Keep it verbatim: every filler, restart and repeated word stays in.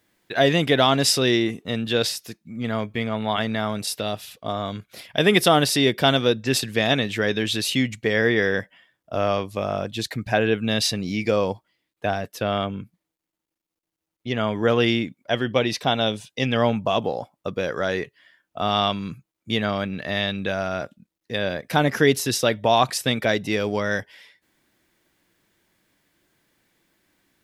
I think it honestly, and just, you know, being online now and stuff, um, I think it's honestly a kind of a disadvantage, right? There's this huge barrier of uh, just competitiveness and ego that, um, you know, really everybody's kind of in their own bubble a bit, right? Um, you know, and, and uh, uh, kind of creates this like box think idea where